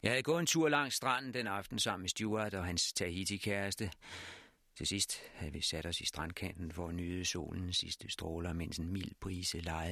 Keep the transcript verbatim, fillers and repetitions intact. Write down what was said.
Jeg havde gået en tur langs stranden den aften sammen med Stuart og hans Tahiti-kæreste. Til sidst havde vi sat os i strandkanten for at nyde solens sidste stråler, mens en mild brise legede